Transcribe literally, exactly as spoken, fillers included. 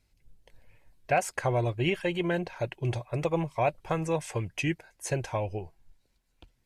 Das Kavallerieregiment hat unter anderem Radpanzer vom Typ Centauro.